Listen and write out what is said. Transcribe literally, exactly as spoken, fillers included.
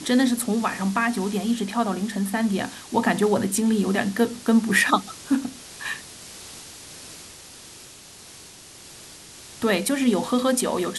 真的是从晚上八九点一直跳到凌晨三点，我感觉我的精力有点跟跟不上。对，就是有喝喝酒，有